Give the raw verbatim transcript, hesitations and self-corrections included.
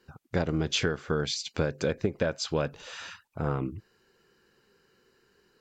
got to mature first. But I think that's what um,